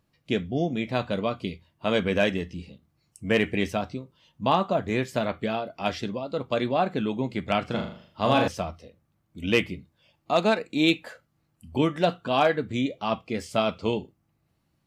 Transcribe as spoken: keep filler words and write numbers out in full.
कि मुंह मीठा करवा के हमें विदाई देती है। मेरे प्रिय साथियों, मां का ढेर सारा प्यार, आशीर्वाद और परिवार के लोगों की प्रार्थना हमारे साथ है। लेकिन अगर एक गुड लक कार्ड भी आपके साथ हो